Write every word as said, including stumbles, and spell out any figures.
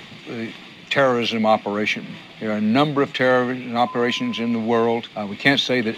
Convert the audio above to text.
the terrorism operation. There are a number of terrorism operations in the world. Uh, we can't say that